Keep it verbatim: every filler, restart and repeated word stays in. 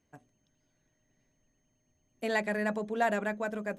En la carrera popular habrá cuatro categorías.